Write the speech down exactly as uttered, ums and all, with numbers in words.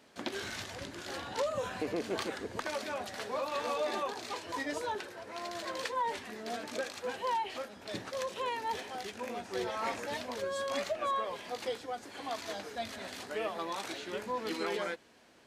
Go, go. Whoa, whoa, whoa. See this? Okay. Okay, man. Keep moving, please. Let's go. Okay, she wants to come up, man. Thank you. Ready to come off? You sure? Keep moving, please.